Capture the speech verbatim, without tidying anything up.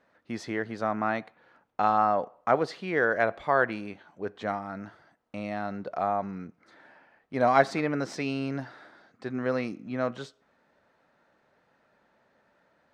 He's here. He's on mic. Uh, I was here at a party with John, and, um, you know, I've seen him in the scene. Didn't really, you know, just